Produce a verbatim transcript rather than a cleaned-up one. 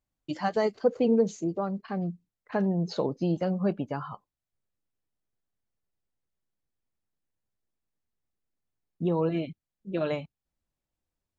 比他在特定的时段看看手机，这样会比较好。有嘞，有嘞。